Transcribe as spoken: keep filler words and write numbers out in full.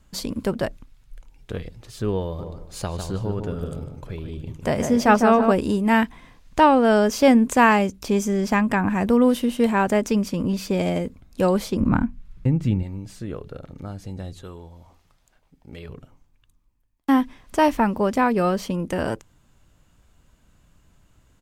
性，对不对？对，这是我小时候的回忆。对，是小时候回忆。那到了现在，其实香港还陆陆续续还要再进行一些游行吗？前几年是有的，那现在就没有了。那在反国教游行的